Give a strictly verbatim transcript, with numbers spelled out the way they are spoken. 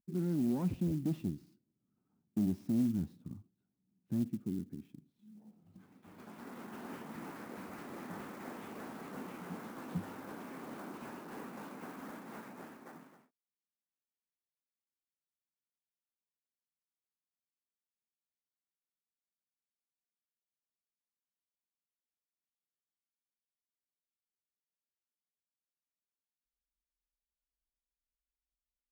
They were washing dishes in the same restaurant. Thank you for your patience.